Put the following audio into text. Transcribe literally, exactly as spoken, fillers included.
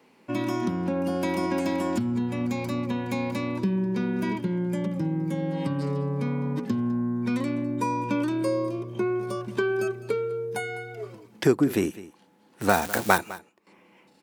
Thưa quý vị và các bạn,